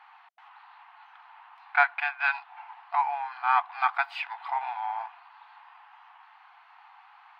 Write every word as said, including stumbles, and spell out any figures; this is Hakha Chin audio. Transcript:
Ka kedan a umnak na ka chim kho maw?